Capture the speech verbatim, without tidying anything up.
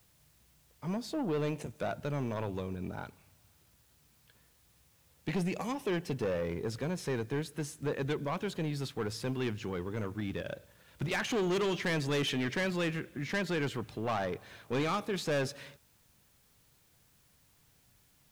I'm also willing to bet that I'm not alone in that. Because the author today is going to say that there's this, the, the author is going to use this word assembly of joy. We're going to read it. But the actual literal translation, your, translator, your translators were polite. When the author says,